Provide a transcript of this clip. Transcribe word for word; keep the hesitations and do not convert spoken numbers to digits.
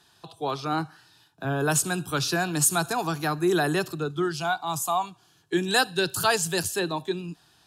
trois Jean euh, la semaine prochaine. Mais ce matin, on va regarder la lettre de deux Jean ensemble. Une lettre de treize versets, donc une